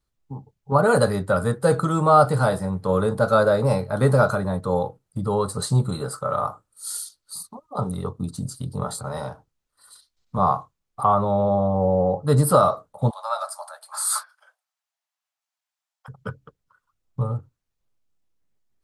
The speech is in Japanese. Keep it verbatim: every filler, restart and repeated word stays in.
我々だけで言ったら絶対車手配せんとレンタカー代ね、あレンタカー借りないと移動ちょっとしにくいですから、そうなんでよく一日で行きましたね。まあ、あのーで、実は本当なながつまた行きます。うん